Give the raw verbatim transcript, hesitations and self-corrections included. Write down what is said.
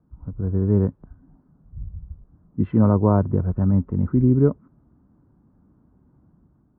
come potete vedere vicino alla guardia praticamente in equilibrio.